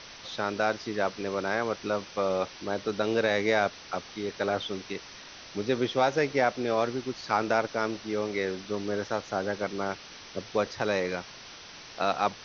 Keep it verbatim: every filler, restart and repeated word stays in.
शानदार चीज आपने बनाया, मतलब अ, मैं तो दंग रह गया आप, आपकी ये कला सुन के। मुझे विश्वास है कि आपने और भी कुछ शानदार काम किए होंगे जो मेरे साथ साझा करना आपको अच्छा लगेगा। अ, आप